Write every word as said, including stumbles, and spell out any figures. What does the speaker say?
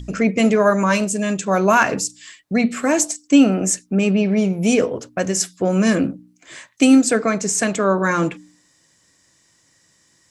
creep into our minds and into our lives, repressed things may be revealed by this full moon. Themes are going to center around